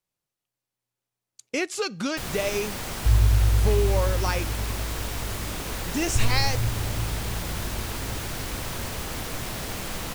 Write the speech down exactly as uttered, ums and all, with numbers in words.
It's a good day for, like, this had